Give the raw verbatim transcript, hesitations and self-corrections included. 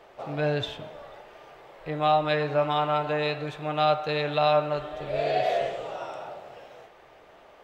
बेश इमाम ज़माना दे दुश्मनाते लानत बेश